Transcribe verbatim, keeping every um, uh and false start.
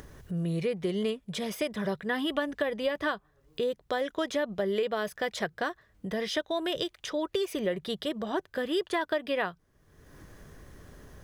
मेरे दिल ने जैसे धड़कना ही बंद कर दिया था एक पल को जब बल्लेबाज का छक्का दर्शकों में एक छोटी सी लड़की के बहुत करीब जाकर गिरा।